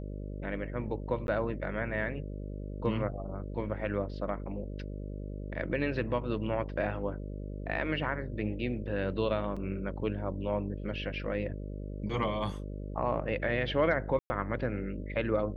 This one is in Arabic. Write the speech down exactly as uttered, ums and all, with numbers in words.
يعني بنحب الكوربة قوي بأمانة يعني. كوربة مم. كوربة حلوة الصراحة موت. آه، بننزل برضه بنقعد في قهوة. آه، مش عارف بنجيب ذرة ناكلها، بنقعد نتمشى شوية. ذرة اه. اه هي هي شوارع الكوربة عامة حلوة أوي.